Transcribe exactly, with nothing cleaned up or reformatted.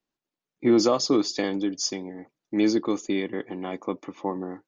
He was also a standards singer, musical theatre and nightclub performer.